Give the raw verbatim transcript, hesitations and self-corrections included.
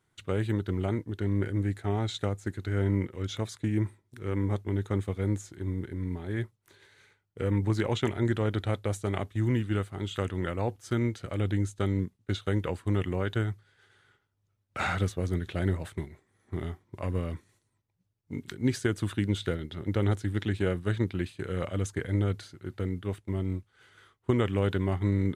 Gespräche mit dem Land, mit dem M W K, Staatssekretärin Olschowski, ähm, hatten wir eine Konferenz im, im Mai, ähm, wo sie auch schon angedeutet hat, dass dann ab Juni wieder Veranstaltungen erlaubt sind, allerdings dann beschränkt auf hundert Leute. Das war so eine kleine Hoffnung, ja, aber nicht sehr zufriedenstellend. Und dann hat sich wirklich ja wöchentlich äh, alles geändert. Dann durfte man hundert Leute machen,